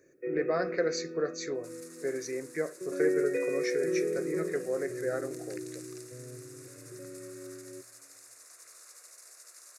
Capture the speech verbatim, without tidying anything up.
Le banche e le assicurazioni, per esempio, potrebbero riconoscere il cittadino che vuole creare un conto.